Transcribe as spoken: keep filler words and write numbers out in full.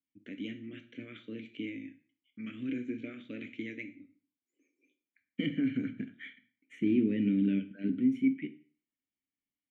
darían más trabajo del que, más horas de trabajo de las que ya tengo. Sí, bueno, la verdad al principio,